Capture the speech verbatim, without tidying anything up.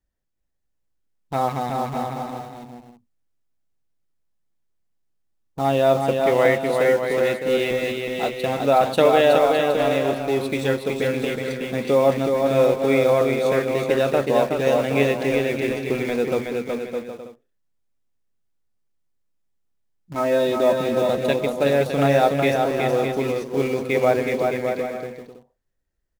हाँ हाँ हाँ हाँ हाँ हाँ हाँ हाँ यार, सबके वाइट शर्ट तो रहती है। अच्छा मतलब अच्छा हो गया यार, अच्छा मैंने उसकी उसकी शर्ट तो पहन ली। नहीं तो और अ, कोई और शर्ट लेके जाता तो आप शायद नंगे रहते थे फिर स्कूल में तो तब। हाँ यार, ये तो आपने बहुत अच्छा किस्सा यार सुना है आपके स्कूल स्कूल स्कूल के बारे में बारे में।